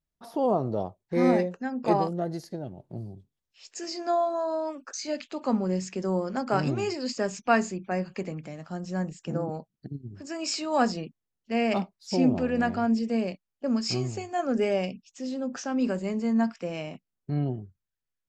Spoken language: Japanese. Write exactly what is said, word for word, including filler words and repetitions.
あ、そうなんだ。へはい。え。え、どなんか、んな味付けなの？うん。羊の串焼きとかもですけど、なんかイメーうん。ジとしてはスパイスいっぱいかけてみたいな感じなんですけうん。ど、うん。普通に塩味で、あ、シそうンプルななのね。感じで、でもうん。新鮮なので、羊の臭みが全然なくて、うん。